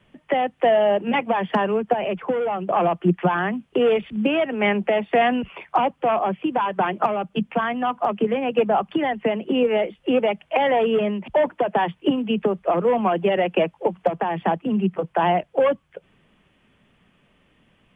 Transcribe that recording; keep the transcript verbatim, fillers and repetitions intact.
megvásárolta egy holland alapítvány, és bérmentesen adta a Szivárvány Alapítványnak, aki lényegében a kilencvenes évek elején oktatást indított, a roma gyerekek oktatását indította ott,